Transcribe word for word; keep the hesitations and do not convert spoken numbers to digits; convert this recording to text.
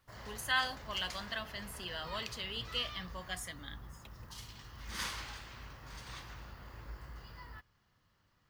Expulsados por la contraofensiva bolchevique en pocas semanas.